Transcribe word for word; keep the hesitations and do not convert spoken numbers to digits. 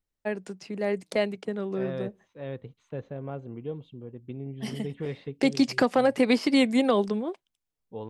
Vardı, tüyler diken diken olurdu. Evet, evet hiç de sevmezdim biliyor musun? Böyle benim yüzümdeki böyle şekilli Peki hiç kafana gülüşüm tebeşir yediğin oldu mu?